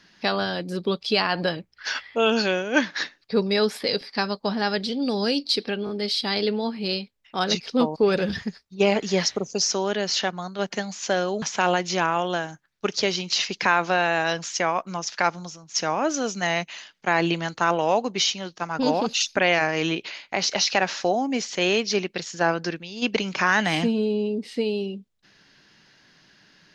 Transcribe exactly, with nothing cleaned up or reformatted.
aquela desbloqueada. Aham. Que o meu, eu ficava, acordava de noite pra não deixar ele morrer. Olha De que loucura. fome. E, a- e as professoras chamando atenção na sala de aula, porque a gente ficava ansio... nós ficávamos ansiosas, né, para alimentar logo o bichinho do Tamagotchi, para ele, acho, acho que era fome, sede, ele precisava dormir e brincar, né? Sim, sim.